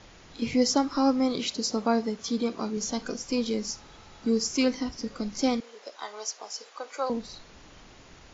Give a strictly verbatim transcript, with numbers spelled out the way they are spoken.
If you somehow manage to survive the tedium of recycled stages, you still have to contend with the unresponsive controls.